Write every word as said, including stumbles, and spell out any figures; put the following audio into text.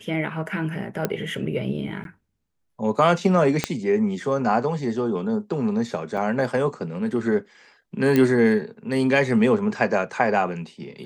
天，然后看看到底是什么原因啊。我刚刚听到一个细节，你说拿东西的时候有那个洞洞的小渣儿，那很有可能呢，就是，那就是那应该是没有什么太大太大问题，